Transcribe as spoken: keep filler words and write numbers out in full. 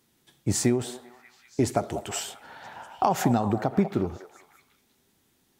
e seus estatutos. Ao final do capítulo,